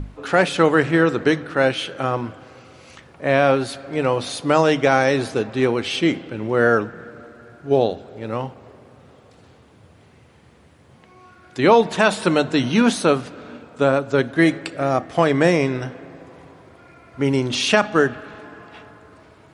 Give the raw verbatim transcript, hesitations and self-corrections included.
Creche over here, the big creche, um, as, you know, smelly guys that deal with sheep and wear wool, you know. The Old Testament, the use of the, the Greek uh, poimen, meaning shepherd,